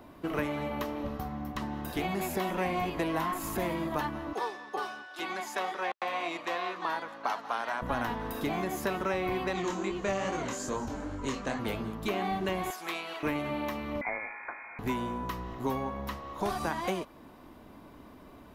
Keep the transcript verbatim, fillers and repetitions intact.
Rey, ¿quién es el rey de la selva? Uh, uh, ¿quién es el rey del mar? Pa, para, para. ¿Quién es el rey del universo? Y también, ¿quién es mi rey? Digo J E